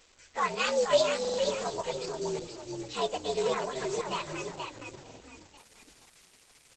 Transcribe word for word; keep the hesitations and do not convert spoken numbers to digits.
ก่อนหน้านี้ไม่อยากไม่อยากใครจะไปรู้เราว่าเขาคิดแบบนั้น